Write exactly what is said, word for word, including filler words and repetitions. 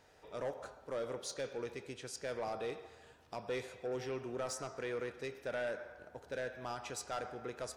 rok pro evropské politiky české vlády, abych položil důraz na priority, které, o které má Česká republika